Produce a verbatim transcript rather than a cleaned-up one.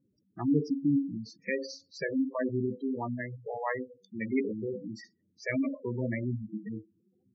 Number sequence is H seven five zero two one nine four five and the date of birth is seven October nineteen fifty-three.